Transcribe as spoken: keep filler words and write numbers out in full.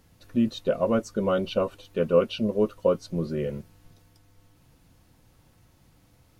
Mitglied der Arbeitsgemeinschaft der Deutschen Rotkreuz-Museen.